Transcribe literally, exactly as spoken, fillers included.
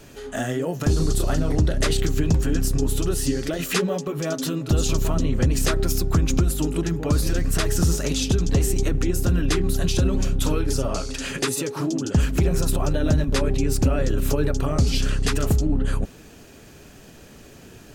Ey, yo, wenn du mit so einer Runde echt gewinnen willst, musst du das hier gleich viermal bewerten. Das ist schon funny, wenn ich sag, dass du cringe bist und du den Boys direkt zeigst, dass es echt stimmt. A C A B ist deine Lebenseinstellung? Toll gesagt, ist ja cool. Wie lang sagst du an der Line, Boy, die ist geil, voll der Punch, die trifft gut.